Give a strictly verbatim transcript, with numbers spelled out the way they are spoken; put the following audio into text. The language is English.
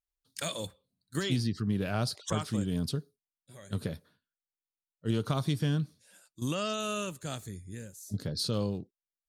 Uh-oh. Great. It's easy for me to ask. Hard for you to answer. All right. Okay. Are you a coffee fan? Love coffee. Yes. Okay. So